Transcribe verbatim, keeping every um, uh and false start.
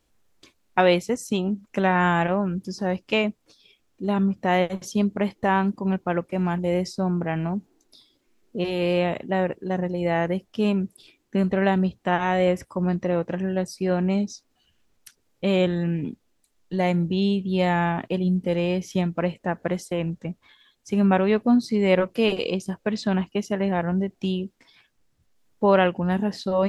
A veces sí, claro. Tú sabes que las amistades siempre están con el palo que más le dé sombra, ¿no? Eh, la, la realidad es que dentro de las amistades, como entre otras relaciones, el, la envidia, el interés siempre está presente. Sin embargo, yo considero que esas personas que se alejaron de ti por alguna razón